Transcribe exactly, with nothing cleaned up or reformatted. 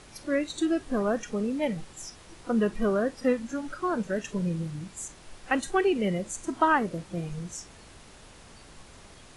Bridge to the pillar twenty minutes, from the pillar to Drumcondra twenty minutes, and twenty minutes to buy the things.